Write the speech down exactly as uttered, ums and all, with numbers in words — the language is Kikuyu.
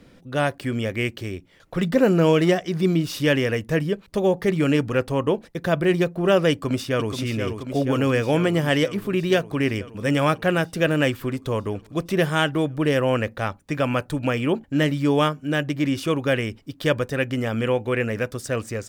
ga kiumia gĩkĩ. Kũringana na ũrĩa ithimi cia rĩera itariĩ, tũgokerio nĩ mbura tondũ ĩkambĩrĩria kuura thaa ikũmi cia rũcinĩ. Koguo nĩ wega ũmenye harĩa iburi rĩaku rĩrĩ. Mũthenya wa kana tigana na iburi tondũ gũtirĩ handũ mbura ĩroneka tiga matu mairũ na riũa na ndigiri cia ũrugarĩ ikĩambatĩra nginya mĩrongo ĩrĩ na ithatũ Celsius